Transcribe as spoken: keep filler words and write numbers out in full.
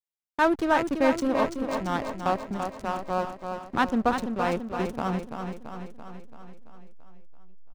How would you like to go to the opera tonight? asked Mister Tadpole. Madame Butterfly would be fun.